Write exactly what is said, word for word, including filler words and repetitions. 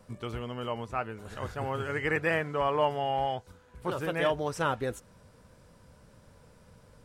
Secondo me l'Homo sapiens stiamo, stiamo regredendo all'uomo forse no, infatti ne... è Homo sapiens.